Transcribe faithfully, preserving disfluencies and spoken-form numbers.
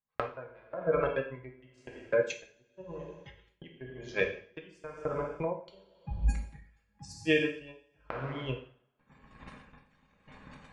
Камера на пять мегапикселей, датчик движения и приближения. Три сенсорных кнопки спереди, они